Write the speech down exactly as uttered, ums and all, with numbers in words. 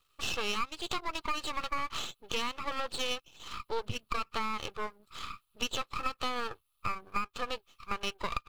অবশ্যই আমি যেটা মনে করি যে মনে করো জ্ঞান হলো যে অভিজ্ঞতা এবং বিচক্ষণতার মাধ্যমে মানে